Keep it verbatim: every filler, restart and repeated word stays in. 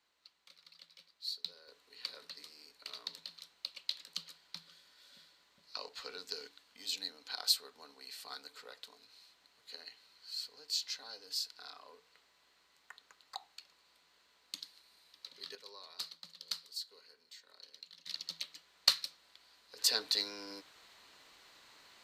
so that we have the um, output of the username and password when we find the correct one. Okay, so let's try this out. We did a lot, but let's go ahead and try it. Attempting